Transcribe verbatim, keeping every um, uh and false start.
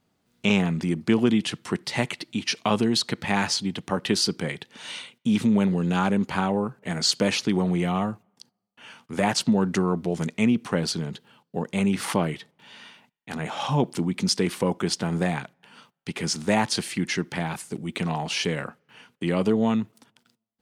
and the ability to protect each other's capacity to participate, even when we're not in power, and especially when we are, that's more durable than any president or any fight. And I hope that we can stay focused on that, because that's a future path that we can all share. The other one,